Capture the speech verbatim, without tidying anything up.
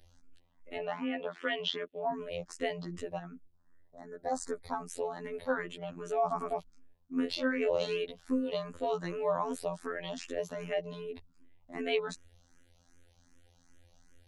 and the hand of friendship warmly extended to them, and the best of counsel and encouragement was offered. Material aid, food and clothing were also furnished as they had need, and they were